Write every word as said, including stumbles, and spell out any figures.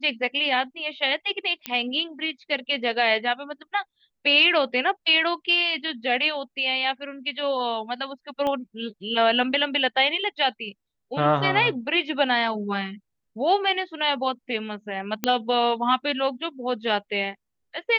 मुझे एग्जैक्टली याद नहीं है शायद, लेकिन एक हैंगिंग ब्रिज करके जगह है जहाँ पे मतलब ना पेड़ होते हैं ना, पेड़ों के जो जड़ें होती हैं या फिर उनके जो मतलब उसके ऊपर वो लंबे लंबे लताएं नहीं लग जाती, हाँ उनसे ना हाँ एक ब्रिज बनाया हुआ है। वो मैंने सुना है बहुत फेमस है, मतलब वहां पे लोग जो बहुत जाते हैं। वैसे